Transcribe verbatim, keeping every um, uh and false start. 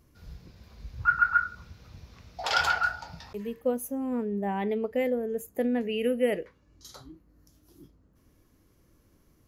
ఇది కోసం దానిమ్మకాయలు వలుస్తున్న వీరు గారు